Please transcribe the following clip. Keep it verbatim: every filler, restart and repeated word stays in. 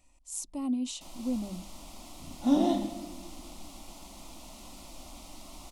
Spanish women.